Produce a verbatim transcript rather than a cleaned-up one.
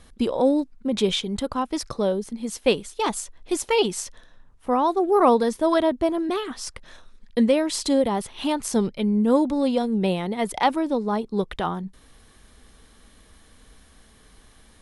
The old magician took off his clothes and his face, yes, his face, for all the world as though it had been a mask, and there stood as handsome and noble a young man as ever the light looked on.